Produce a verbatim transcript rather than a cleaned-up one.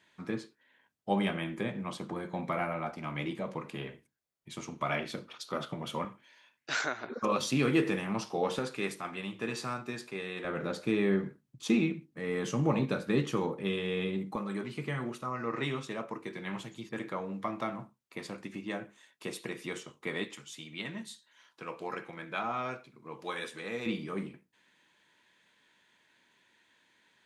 antes. Obviamente no se puede comparar a Latinoamérica porque eso es un paraíso, las cosas como son. Pero sí, oye, tenemos cosas que están bien interesantes, que la verdad es que sí, eh, son bonitas. De hecho, eh, cuando yo dije que me gustaban los ríos era porque tenemos aquí cerca un pantano que es artificial, que es precioso, que de hecho, si vienes, te lo puedo recomendar, te lo lo puedes ver y oye,